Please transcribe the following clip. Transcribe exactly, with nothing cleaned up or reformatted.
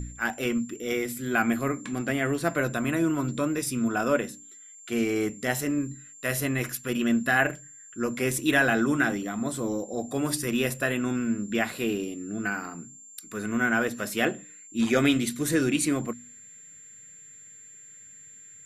es la mejor montaña rusa, pero también hay un montón de simuladores que te hacen, te hacen experimentar lo que es ir a la luna, digamos, o, o cómo sería estar en un viaje en una, pues en una nave espacial. Y yo me indispuse durísimo porque